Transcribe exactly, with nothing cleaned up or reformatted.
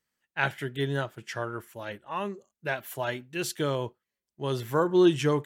after getting off a charter flight. On that flight, Disco was verbally joking